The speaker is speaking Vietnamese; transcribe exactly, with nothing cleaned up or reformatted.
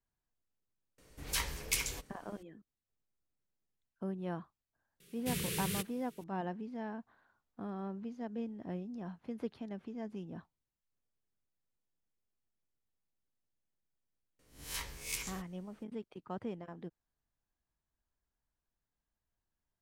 À, ờ nhờ. Ờ nhờ. Visa của à mà visa của bà là visa ờ, visa bên ấy nhờ, phiên dịch hay là visa gì nhờ? À nếu mà phiên dịch thì có thể làm được.